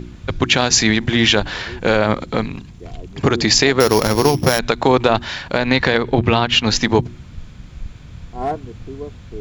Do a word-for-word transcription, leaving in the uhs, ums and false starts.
počasi bliža proti severu Evrope, tako da nekaj oblačnosti bo